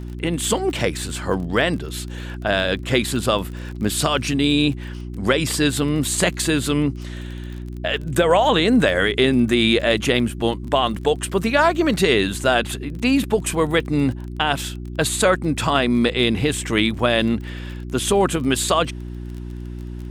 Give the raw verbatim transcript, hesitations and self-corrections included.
in some cases, horrendous uh, cases of misogyny, racism, sexism. Uh, they're all in there in the uh, James Bond books, but the argument is that these books were written at a certain time in history when the sort of misogyny